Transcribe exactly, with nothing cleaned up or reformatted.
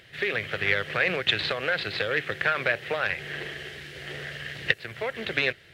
feeling for the airplane, which is so necessary for combat flying. It's important to be in